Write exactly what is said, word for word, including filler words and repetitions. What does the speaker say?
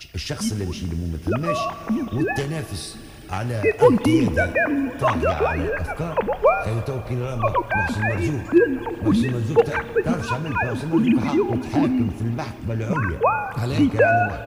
الشخص اللي مشي مو مثلناش، والتنافس على القيادة طاغية على الأفكار. خلي تو كي نرى محسن مرزوق، محسن مرزوق تعرف شو عمل؟ محسن مرزوق متحاكم في المحكمة العليا عليك يعني